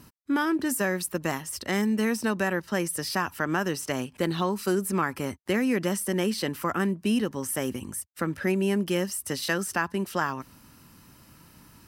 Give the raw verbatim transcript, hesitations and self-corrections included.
Mom deserves the best, and there's no better place to shop for Mother's Day than Whole Foods Market. They're your destination for unbeatable savings, from premium gifts to show-stopping flowers.